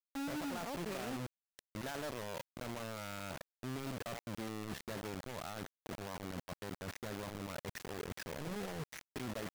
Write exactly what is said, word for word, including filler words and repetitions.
Okay. Lalaro ng mga made up games gagawin ko. Ah, kumuha ko ng papel. Tapos gagawa ko ng mga X O X O. Ano yung three by